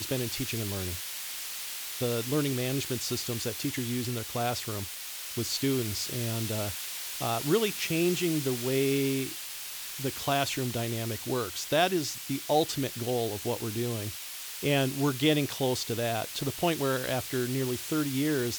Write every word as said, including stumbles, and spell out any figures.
spent in teaching and learning. The learning management systems that teachers use in their classroom with students, and uh, uh, really changing the way the classroom dynamic works. That is the ultimate goal of what we're doing. And we're getting close to that, to the point where after nearly thirty years,